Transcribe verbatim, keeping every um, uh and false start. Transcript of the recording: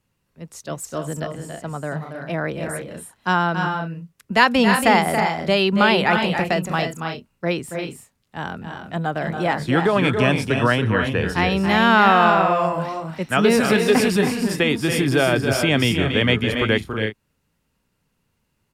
it still it spills still into some other, some other areas. areas. Um, um, that being that said, said, they, they might, might, I think the I feds, think the might, feds might raise, raise um, um, another, another. Yeah. So you're going, you're against, going against the grain here, Stacey. I know. I know. It's now, this isn't, this isn't state, this is uh, the C M E group. They make these predictions.